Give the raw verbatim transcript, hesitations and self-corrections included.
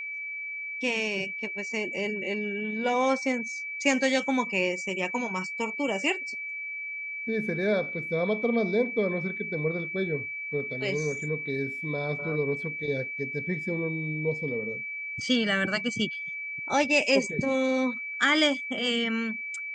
que, que pues el, el, el lo sien- siento yo como que sería como más tortura, ¿cierto? Sí, sería, pues te va a matar más lento, a no ser que te muerda el cuello. Pero también me Pues imagino que es más doloroso que a que te asfixie un, un oso, la verdad. sí, la verdad que sí. Oye, Ok, esto, Ale, em,